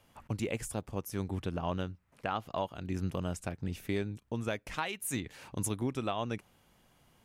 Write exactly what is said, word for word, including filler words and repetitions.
Und die extra Portion gute Laune darf auch an diesem Donnerstag nicht fehlen. Unser Keizi, unsere gute Laune.